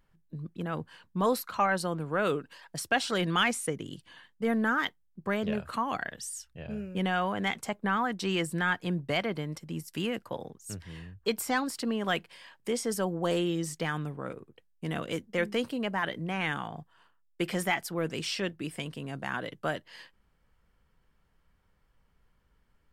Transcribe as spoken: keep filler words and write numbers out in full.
you know, most cars on the road, especially in my city, they're not brand yeah. new cars, yeah. mm. you know, and that technology is not embedded into these vehicles. Mm-hmm. It sounds to me like this is a ways down the road. You know, it, they're thinking about it now because that's where they should be thinking about it. But